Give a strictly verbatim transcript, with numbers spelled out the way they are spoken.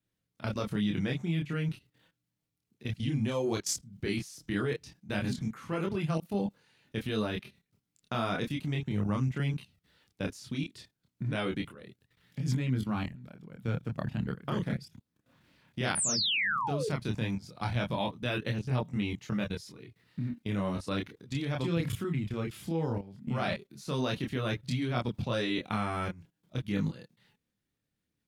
I'd love for you to make me a drink. If you know what's base spirit, that is incredibly helpful. If you're like, uh, if you can make me a rum drink that's sweet, mm-hmm. that would be great. His name is Ryan, by the way, the, the bartender. Okay. Yeah, like those types of things I have all that has helped me tremendously. Mm-hmm. You know, it's like, do you have do a you like fruity, do you like floral? Right. Know? So like if you're like, do you have a play on a gimlet?